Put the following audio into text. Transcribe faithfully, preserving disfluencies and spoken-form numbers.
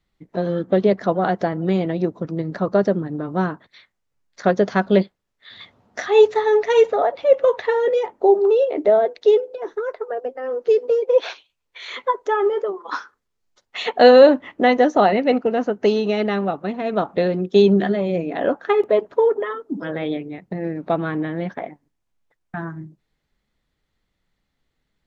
เออก็เรียกเขาว่าอาจารย์แม่เนาะอยู่คนหนึ่งเขาก็จะเหมือนแบบว่าเขาจะทักเลยใครสั่งใครสอนให้พวกเธอเนี่ยกลุ่มนี้เนี่ยเดินกินเนี่ยฮะทำไมไปนั่งกินดีดีอาจารย์เนี่ยจะบอกเออนางจะสอนให้เป็นกุลสตรีไงนางแบบไม่ให้แบบเดินกินอะไรอย่างเงี้ยแล้วใครเป็นผู้นำอะไรอย่างเงี้ยเออประมาณนั้นเลยค่ะใช่